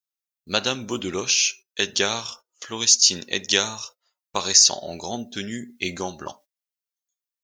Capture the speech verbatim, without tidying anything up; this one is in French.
Madame Beaudeloche, Edgard, Florestine Edgard, paraissant en grande tenue et gants blancs.